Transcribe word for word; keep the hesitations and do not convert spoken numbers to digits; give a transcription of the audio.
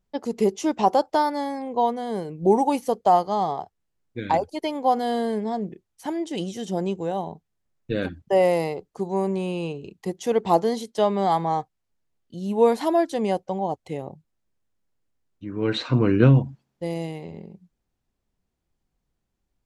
그 대출 받았다는 거는 모르고 있었다가 예, 알게 된 거는 한 삼 주, 이 주 전이고요. 예, 그때 그분이 대출을 받은 시점은 아마 이월, 삼월쯤이었던 것 같아요. 이월, 삼월요? 네.